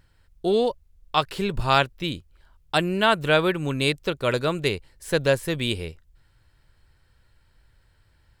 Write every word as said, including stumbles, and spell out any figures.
ओह् अखिल भारती अन्ना द्रविड़ मुनेत्र कड़गम दे सदस्य बी हे।